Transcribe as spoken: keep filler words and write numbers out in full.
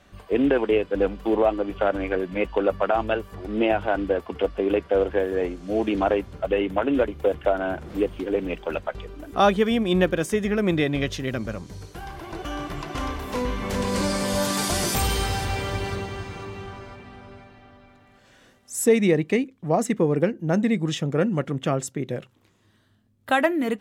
எந்த விடயத்திலும் பூர்வாங்க விசாரணைகள் மேற்கொள்ளப்படாமல் உண்மையாக அந்த குற்றத்தை இழைத்தவர்களை மூடி மறை அதை மழுங்கடிப்பதற்கான முயற்சிகளை மேற்கொள்ளப்பட்டிருந்தன. ஆகியவையும் இன்ன பிற செய்திகளும் இன்றைய நிகழ்ச்சியில் இடம்பெறும். செய்தி அறிக்கை வாசிப்பவர்கள் நந்தினி குருசங்கரன் மற்றும் சார்ல்ஸ் பீட்டர். கடன் நெருக்கடி